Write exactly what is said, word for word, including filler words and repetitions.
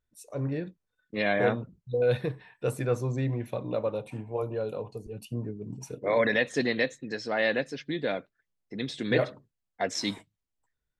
angeht. Ja, ja. Und, äh, dass sie das so semi fanden, aber natürlich wollen die halt auch, dass ihr Team gewinnt. Ja oh, der letzte, den letzten, das war ja der letzte Spieltag. Den nimmst du mit ja. als Sieg.